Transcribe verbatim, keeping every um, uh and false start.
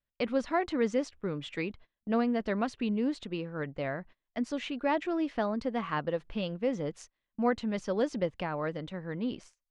It was hard to resist Broome Street, knowing that there must be news to be heard there, and so she gradually fell into the habit of paying visits, more to Miss Elizabeth Gower than to her niece.